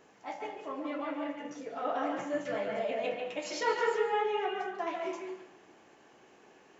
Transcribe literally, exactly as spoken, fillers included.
I think from here on we have to keep our answers like like like shortest running amount of time.